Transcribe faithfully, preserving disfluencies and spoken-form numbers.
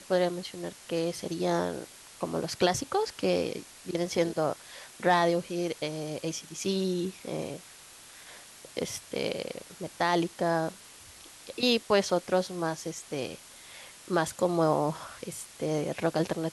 podría mencionar que serían como los clásicos que vienen siendo Radiohead, eh, A C/D C, eh, este, Metallica y pues otros más, este, más como este rock alternativo